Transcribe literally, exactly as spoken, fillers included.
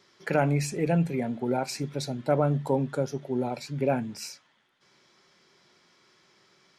Els cranis eren triangulars i presentaven conques oculars grans.